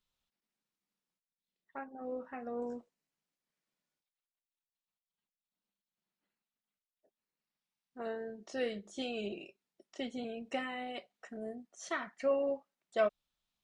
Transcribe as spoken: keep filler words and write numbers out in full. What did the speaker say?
h e l l o h e l l o 嗯，最近最近应该可能下周